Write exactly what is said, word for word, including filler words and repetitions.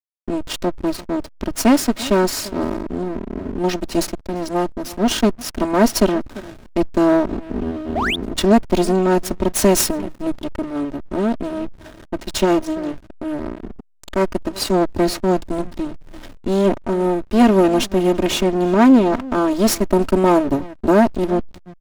что происходит в процессах сейчас. Ну, может быть, если кто не знает, нас слушает, скрам-мастер — это человек, который занимается процессами внутри команды, да, и отвечает за них, как это все происходит внутри. И э, первое, на что я обращаю внимание, э, если там команда, да, и вот